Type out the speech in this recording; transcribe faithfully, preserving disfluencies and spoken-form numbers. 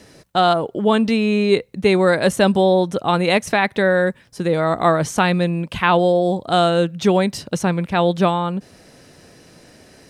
Uh, one D, they were assembled on the X Factor, so they are, are a Simon Cowell uh, joint, a Simon Cowell John.